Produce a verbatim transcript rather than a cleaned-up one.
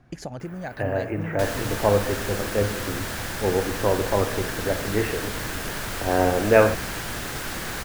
อีกสองอาทิตย์มึงอยากทำอะไร interest in the politics of identity or what we call the politics of recognition. Um, now